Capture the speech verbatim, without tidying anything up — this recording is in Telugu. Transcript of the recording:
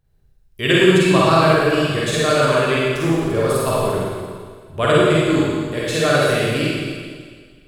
ఎడుగుంచి మహాగణపతి యక్షగాన మండలి ట్రూప్ వ్యవస్థాపకుడు, బడుగుతిట్టు యక్షగాన శైలికి